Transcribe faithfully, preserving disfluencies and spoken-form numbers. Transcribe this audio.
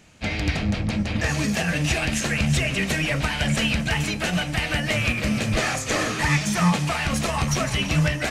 Man without a country, danger to your policy, black sheep of a family. Bastard, hacksaw, vile star, crushing human rights.